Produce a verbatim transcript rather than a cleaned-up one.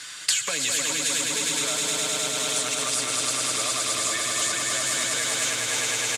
De Espanha, ficou em segundo lugar. As próximas de Portugal, a dizer, isto é